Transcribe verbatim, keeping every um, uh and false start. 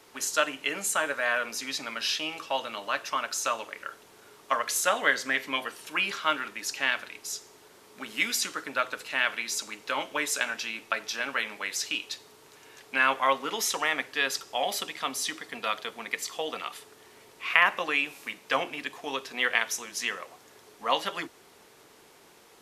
We study inside of atoms using a machine called an electron accelerator. Our accelerator is made from over three hundred of these cavities. We use superconductive cavities so we don't waste energy by generating waste heat. Now, our little ceramic disc also becomes superconductive when it gets cold enough. Happily, we don't need to cool it to near absolute zero. Relatively